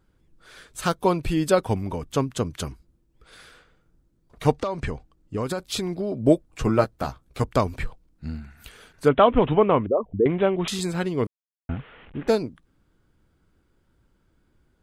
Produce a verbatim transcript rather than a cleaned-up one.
사건 피의자 검거 점점점. 겹다운표. 여자친구 목 졸랐다. 겹다운표. 음. 일단 다운표가 두 번 나옵니다. 냉장고 시신 살인이거든요. 일단